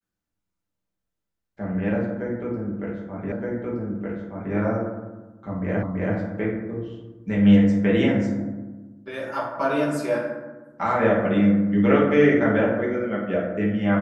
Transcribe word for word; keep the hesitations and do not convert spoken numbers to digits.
Cambiar aspectos de mi personalidad, aspectos de mi personalidad, cambiar, cambiar aspectos de mi experiencia. De apariencia. Ah, de apariencia. Yo creo que cambiar aspectos de mi, apia- de mi